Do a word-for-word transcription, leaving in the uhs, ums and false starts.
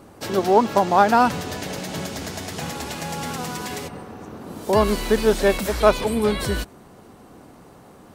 gewohnt von meiner. Und finde es jetzt etwas ungünstig.